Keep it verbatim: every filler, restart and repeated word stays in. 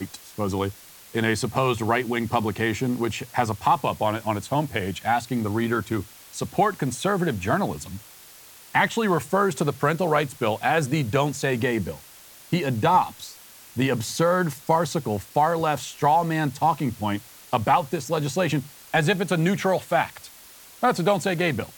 supposedly, in a supposed right-wing publication, which has a pop-up on it on its homepage asking the reader to support conservative journalism, actually refers to the parental rights bill as the Don't Say Gay bill. He adopts the absurd, farcical, far-left straw man talking point about this legislation as if it's a neutral fact. That's a Don't Say Gay bill.